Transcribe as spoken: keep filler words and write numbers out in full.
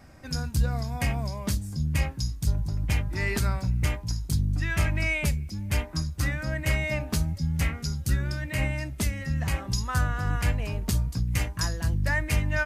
in the Jones. Yeah, you know. Tune in, tune in, tune in till the morning. A long time in your